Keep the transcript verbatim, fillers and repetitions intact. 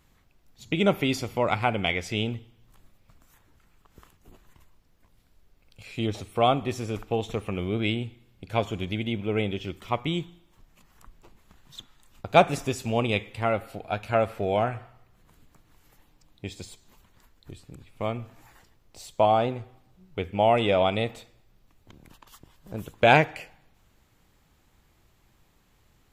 Speaking of Phase four, I had a magazine. Here's the front. This is a poster from the movie. It comes with a D V D, Blu-ray, and digital copy. I got this this morning at Carrefour. At Carrefour. Here's the, here's the front. The spine with Mario on it. And the back.